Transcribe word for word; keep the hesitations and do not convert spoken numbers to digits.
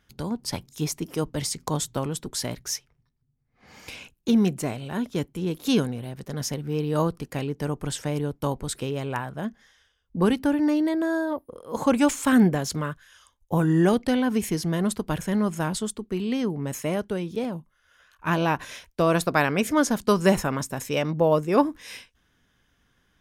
Το τσακίστηκε ο περσικός στόλος του Ξέρξη. Η Μιτζέλα, γιατί εκεί ονειρεύεται να σερβίρει ό,τι καλύτερο προσφέρει ο τόπος και η Ελλάδα, μπορεί τώρα να είναι ένα χωριό φάντασμα, ολότελα βυθισμένο στο παρθένο δάσος του Πηλίου, με θέα το Αιγαίο. Αλλά τώρα στο παραμύθι μας αυτό δεν θα μας σταθεί εμπόδιο.